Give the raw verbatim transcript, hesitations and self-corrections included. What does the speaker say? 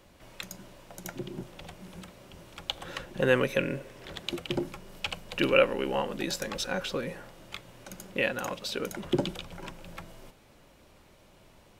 And then we can do whatever we want with these things, actually. Yeah, now I'll just do it.